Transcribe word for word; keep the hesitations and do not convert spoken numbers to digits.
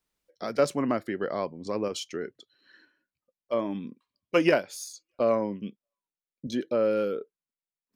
Uh, that's one of my favorite albums. I love Stripped. Um, but yes, um, uh,